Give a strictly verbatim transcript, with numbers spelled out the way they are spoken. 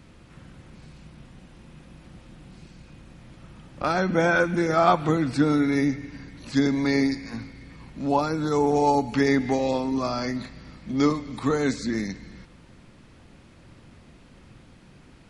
I've had the opportunity to meet wonderful people like Luke Christie.